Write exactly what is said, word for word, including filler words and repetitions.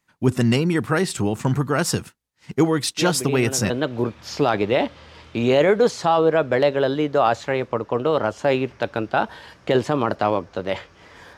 with the Name Your Price tool from Progressive. It works just the way it's saying. ಗುರುತಿಸಲಾಗಿದೆ. ಎರಡು ಸಾವಿರ ಬೆಳೆಗಳಲ್ಲಿ ಇದು ಆಶ್ರಯ ಪಡ್ಕೊಂಡು ರಸ ಇರ್ತಕ್ಕಂಥ ಕೆಲಸ ಮಾಡ್ತಾ ಹೋಗ್ತದೆ.